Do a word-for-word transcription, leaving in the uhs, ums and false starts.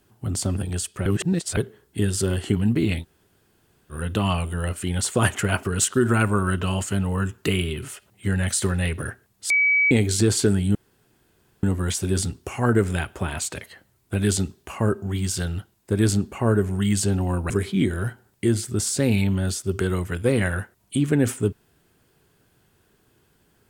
when something is present, is a human being, or a dog, or a Venus flytrap, or a screwdriver, or a dolphin, or Dave, your next-door neighbor. Something exists in the universe that isn't part of that plastic, that isn't part reason, that isn't part of reason or over here, is the same as the bit over there, even if the